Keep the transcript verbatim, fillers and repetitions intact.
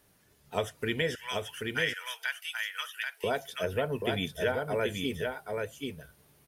Els primers globus aeròstats es van utilitzar a la Xina.